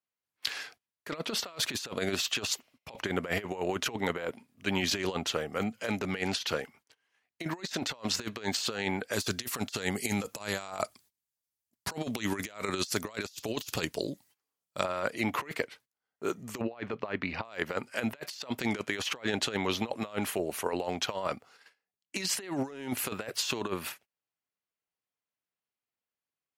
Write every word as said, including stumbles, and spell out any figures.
Can I just ask you something that's just popped into my head while we're talking about the New Zealand team and, and the men's team? In recent times, they've been seen as a different team in that they are probably regarded as the greatest sports people uh, in cricket, the way that they behave. And, and that's something that the Australian team was not known for for a long time. Is there room for that sort of